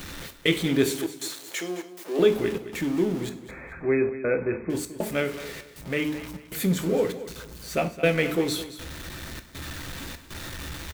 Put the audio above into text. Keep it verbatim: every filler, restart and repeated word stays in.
making this food too liquid, too loose with uh, the food softener make things worse. Sometimes may cause